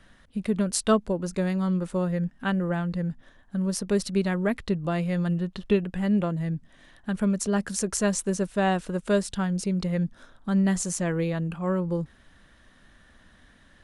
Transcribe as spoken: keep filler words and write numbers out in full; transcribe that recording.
He could not stop what was going on before him and around him, and was supposed to be directed by him and to depend on him, and from its lack of success this affair for the first time seemed to him unnecessary and horrible.